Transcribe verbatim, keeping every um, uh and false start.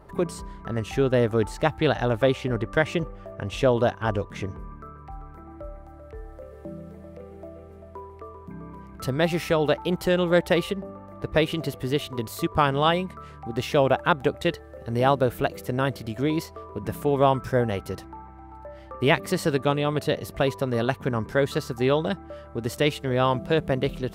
backwards and ensure they avoid scapular elevation or depression and shoulder adduction. To measure shoulder internal rotation, the patient is positioned in supine lying with the shoulder abducted and the elbow flexed to ninety degrees with the forearm pronated. The axis of the goniometer is placed on the olecranon process of the ulna with the stationary arm perpendicular to